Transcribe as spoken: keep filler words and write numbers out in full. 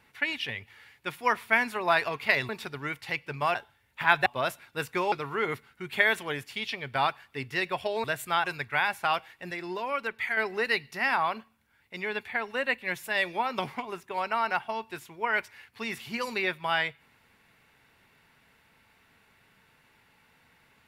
preaching. The four friends were like, okay, into the roof, take the mud, have that bus, let's go to the roof. Who cares what he's teaching about? They dig a hole, let's not in the grass out, and they lower the paralytic down. And you're the paralytic, and you're saying, what in the world is going on? I hope this works. Please heal me of my...